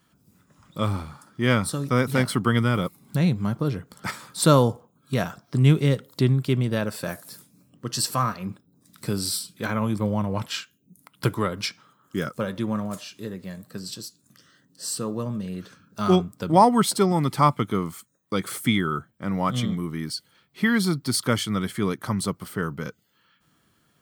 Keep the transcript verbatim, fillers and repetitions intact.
Uh, yeah. So Th- yeah. Thanks for bringing that up. Hey, my pleasure. So, yeah, the new It didn't give me that effect, which is fine because I don't even want to watch The Grudge. Yeah. But I do want to watch it again because it's just so well made. Um, well, the, while we're still on the topic of like fear and watching mm. movies, here's a discussion that I feel like comes up a fair bit.